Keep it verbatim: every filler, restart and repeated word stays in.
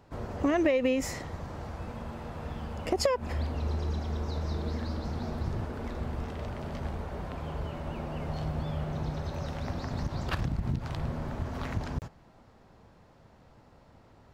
Come on, babies. Catch up.